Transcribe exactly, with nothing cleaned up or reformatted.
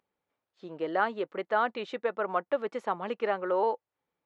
இங்கெல்லாம் எப்படித்தான் tissue paper மட்டும் வச்சு சமாளிக்கிறாங்களோ?